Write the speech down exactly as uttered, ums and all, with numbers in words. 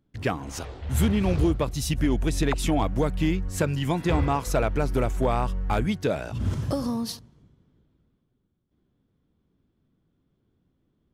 quinze. Venez nombreux participer aux présélections à Boisquet, samedi vingt et un mars à la place de la Foire, à huit heures. Orange.